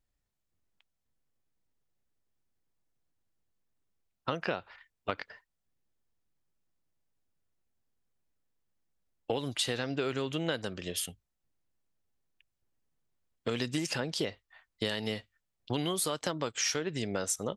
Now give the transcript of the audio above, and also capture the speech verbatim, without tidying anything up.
Kanka bak, oğlum çevremde öyle olduğunu nereden biliyorsun? Öyle değil kanki. Yani bunu zaten bak şöyle diyeyim ben sana.